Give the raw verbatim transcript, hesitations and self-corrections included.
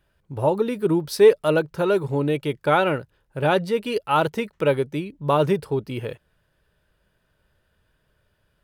भौगोलिक रूप से अलग थलग होने के कारण राज्य की आर्थिक प्रगति बाधित होती है।